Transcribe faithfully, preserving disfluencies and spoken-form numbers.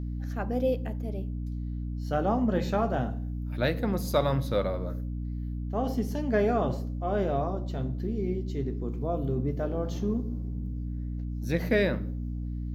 خبرې اترې. سلام رشاده. علیکم السلام سارابه. تاسې څنګه یاست؟ آیا چمتو یې چې د فوټبال لوبې ته لاړ شو؟ زه ښه یم.